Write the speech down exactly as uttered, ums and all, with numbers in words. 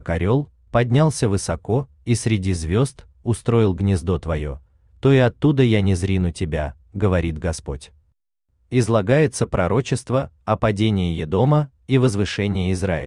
орел, поднялся высоко, и среди звезд устроил гнездо твое, то и оттуда я не зрину тебя, говорит Господь. Излагается пророчество о падении Едома и возвышении Израиля.